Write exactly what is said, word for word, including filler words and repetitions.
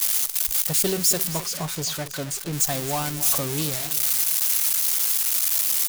The film set box office records in Taiwan, Korea,